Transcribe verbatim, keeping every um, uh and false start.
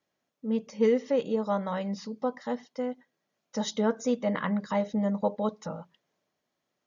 Mit Hilfe ihrer neuen Superkräfte zerstört sie den angreifenden Roboter.